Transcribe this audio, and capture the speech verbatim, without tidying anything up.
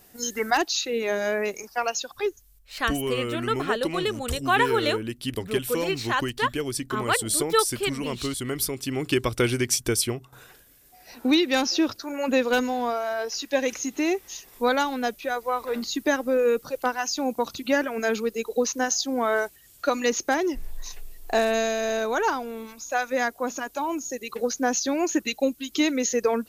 gagner des matchs et, euh, et faire la surprise. Pour স্বাস্থ্যের euh, জন্য le moment, ভালো comment বলে vous মনে করা trouvez হলেও euh, l'équipe? Dans quelle forme? ব্রোকলির Vos স্বাদটা coéquipières aussi, comment আমার elles se দু sentent? C'est চোখের toujours un বিষ peu ce même sentiment qui est partagé d'excitation. Oui, bien sûr, tout le monde est vraiment euh, super excité. Voilà, on a pu avoir une superbe préparation au Portugal. On a joué des grosses nations euh, comme l'Espagne. Euh, voilà, on savait à quoi s'attendre. C'est des grosses nations, c'était compliqué, mais c'est dans le